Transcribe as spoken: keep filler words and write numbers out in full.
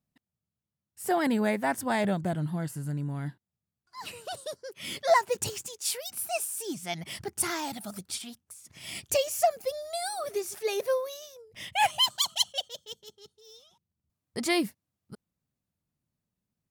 So anyway, that's why I don't bet on horses anymore. Love the tasty treats this season, but tired of all the tricks. Taste something new this Flavoween. Chief,